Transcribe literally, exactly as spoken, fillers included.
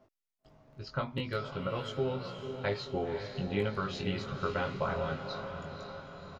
This company goes to middle schools, high schools, and universities to prevent violence.